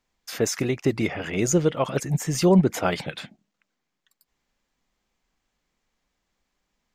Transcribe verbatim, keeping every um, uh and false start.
Das festgelegte Diärese wird auch als Inzision bezeichnet.